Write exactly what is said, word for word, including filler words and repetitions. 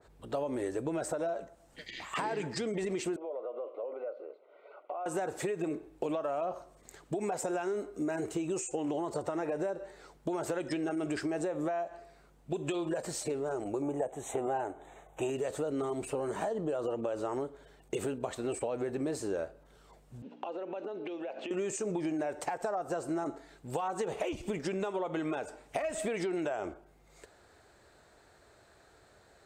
davam edəcək. Bu məsələ hər gün bizim işimiz bu olacaq dostlar, o bilirsiniz. Azər Freedom olaraq bu məsələnin məntiqi sonluğuna çatana qədər bu məsələ gündəmdən düşməyəcək və bu dövləti sevən, bu milləti sevən, qeyrət və namus olan hər bir Azərbaycanı efir başladığında sual verdim mən sizə. Azərbaycan dövlətçiliyi üçün bu günlər Tərtər hadisəsindən vacib heç bir gündəm ola bilməz. Heç bir gündəm.